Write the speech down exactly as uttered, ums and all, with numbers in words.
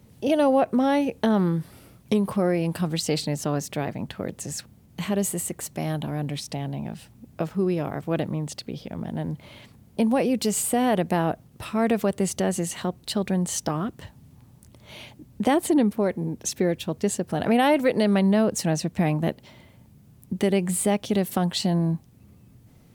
You know, what my um, inquiry and conversation is always driving towards is how does this expand our understanding of, of who we are, of what it means to be human? And in what you just said about part of what this does is help children stop, that's an important spiritual discipline. I mean, I had written in my notes when I was preparing that that executive function